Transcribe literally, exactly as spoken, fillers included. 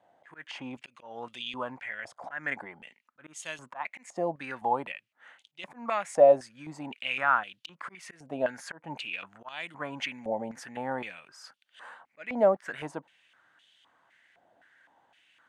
to achieve the goal of the U N Paris Climate Agreement, but he says that can still be avoided. Diffenbaugh says using A I decreases the uncertainty of wide-ranging warming scenarios, but he notes that his